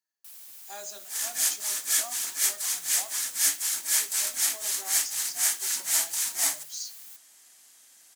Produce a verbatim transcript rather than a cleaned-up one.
As an amateur photographer and botanist, he took many photographs and samples of live flowers.